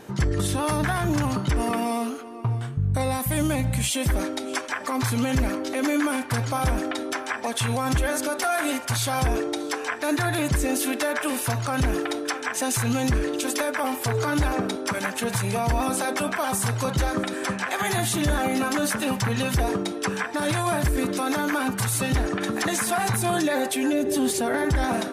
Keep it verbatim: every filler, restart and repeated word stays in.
So that no, girl, I feel make you shiver. Come to me now, give me my power. What you want, just go to hit the shower. Then do the things we did do for corner. Sense me now, just step on for corner. Penetrating your walls, I do pass the quota. Even if she lying, I will still believe her. Now you have fit on a man to say that. And it's far too late, you need to surrender.